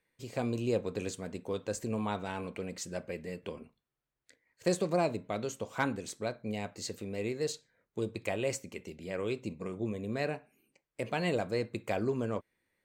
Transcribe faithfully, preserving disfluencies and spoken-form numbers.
έχει χαμηλή αποτελεσματικότητα στην ομάδα άνω των εξήντα πέντε ετών. Χθες το βράδυ πάντως το Handelsblatt, μια από τις εφημερίδες που επικαλέστηκε τη διαρροή την προηγούμενη μέρα, επανέλαβε επικαλούμενο